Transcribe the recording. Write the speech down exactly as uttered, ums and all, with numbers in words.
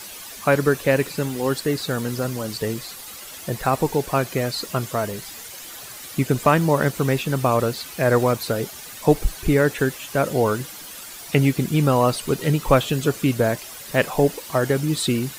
Heidelberg Catechism Lord's Day sermons on Wednesdays, and topical podcasts on Fridays. You can find more information about us at our website, hope p r church dot org, and you can email us with any questions or feedback at hope r w c